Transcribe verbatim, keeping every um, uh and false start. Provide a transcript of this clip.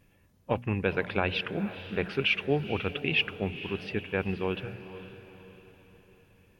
Ob nun besser Gleichstrom, Wechselstrom oder Drehstrom produziert werden sollte?